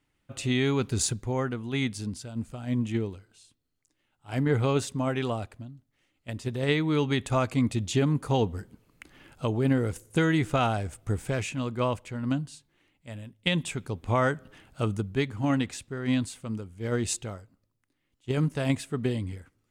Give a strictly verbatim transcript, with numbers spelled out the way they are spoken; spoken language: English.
To you with the support of Leeds and Son Fine Jewelers. I'm your host, Marty Lockman, and today we will be talking to Jim Colbert, a winner of thirty-five professional golf tournaments and an integral part of the Bighorn experience from the very start. Jim, thanks for being here.